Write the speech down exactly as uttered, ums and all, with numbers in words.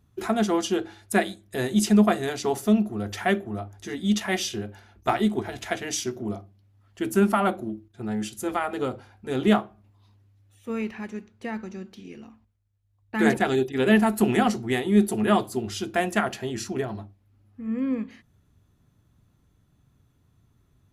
他那时候是在呃一千多块钱的时候分股了，拆股了，就是一拆十，把一股开始拆成十股了，就增发了股，相当于是增发那个那个量，所以它就价格就低了。对，价格就低了，但是它总量是不变，因为总量总是单价乘以数量嘛。嗯。